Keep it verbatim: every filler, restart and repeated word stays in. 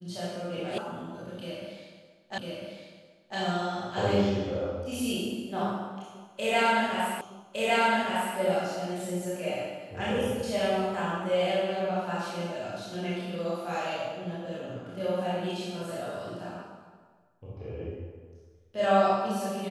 c'è problema. Comunque perché perché, uhm, ave Caspita. sì, sì, no, era una cas era una casa veloce, nel senso che anche se c'erano tante, era una roba facile e veloce, non è che dovevo fare una per una, potevo fare dieci cose alla volta. Okay. Però visto che